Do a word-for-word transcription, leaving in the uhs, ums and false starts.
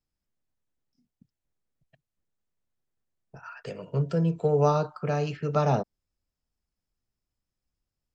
あでも本当にこう、ワークライフバランス